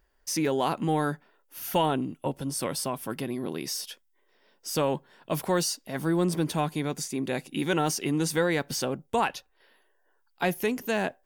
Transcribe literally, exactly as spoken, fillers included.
see a lot more fun open source software getting released. So, of course, everyone's been talking about the Steam Deck, even us in this very episode, but I think that